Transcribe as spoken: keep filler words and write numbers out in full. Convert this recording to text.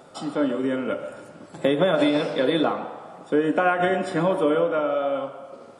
气氛有點冷，氣氛有啲有啲冷，所以大家跟前後左右的